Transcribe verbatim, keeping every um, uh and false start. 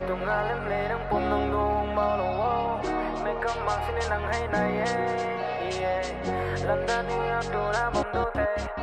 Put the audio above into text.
Tungalan lerang punong dung balo may kamang sinilang hay na ye Landaning ang tula mong dute